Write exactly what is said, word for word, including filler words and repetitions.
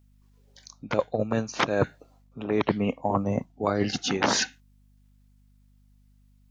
The omens have led me on a wild chase.